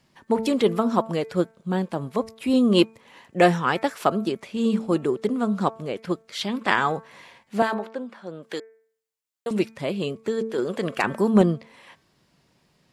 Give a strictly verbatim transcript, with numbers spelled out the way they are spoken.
Một chương trình văn học nghệ thuật mang tầm vóc chuyên nghiệp, đòi hỏi tác phẩm dự thi hội đủ tính văn học nghệ thuật sáng tạo và một tinh thần tự trong việc thể hiện tư tưởng tình cảm của mình.